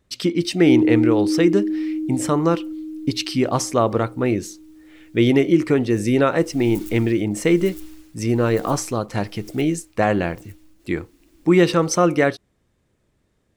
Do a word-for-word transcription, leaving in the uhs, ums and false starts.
İçki içmeyin emri olsaydı insanlar içkiyi asla bırakmayız ve yine ilk önce zina etmeyin emri inseydi zinayı asla terk etmeyiz derlerdi diyor. Bu yaşamsal gerçek